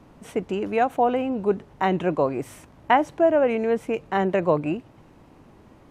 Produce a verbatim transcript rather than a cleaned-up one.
City, we are following good andragogies. As per our university andragogy,